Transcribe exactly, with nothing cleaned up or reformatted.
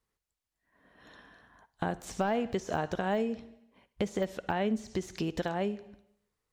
A zwei bis A drei, S F eins bis G drei,